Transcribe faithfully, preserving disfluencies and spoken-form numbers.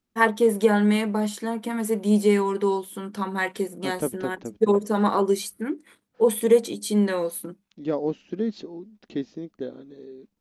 herkes gelmeye başlarken mesela D J orada olsun, tam herkes Ha, tabii gelsin tabii tabii artık bir tabii. ortama alışsın. O süreç içinde olsun. Ya o süreç o, kesinlikle yani